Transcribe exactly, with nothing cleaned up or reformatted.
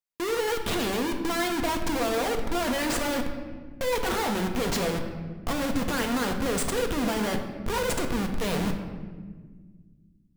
Even a king flying back to our old quarters like, like a homing pigeon, only to find my place taken by that plastic thing.